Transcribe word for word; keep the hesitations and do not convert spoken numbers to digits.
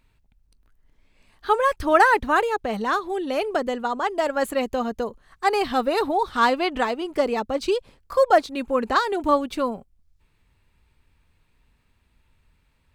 હમણાં થોડા અઠવાડિયા પહેલા હું લેન બદલવામાં નર્વસ રહેતો હતો અને હવે હું હાઈવે ડ્રાઈવિંગ કર્યા પછી ખૂબ જ નિપુણતા અનુભવું છું.